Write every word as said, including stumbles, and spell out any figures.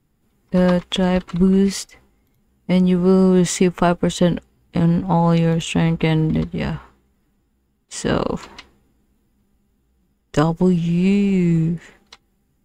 the type boost, and you will receive five percent in all your strength. And yeah, so W